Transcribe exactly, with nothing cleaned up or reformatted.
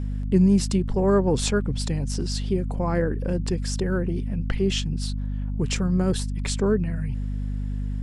In these deplorable circumstances, he acquired a dexterity and patience which were most extraordinary.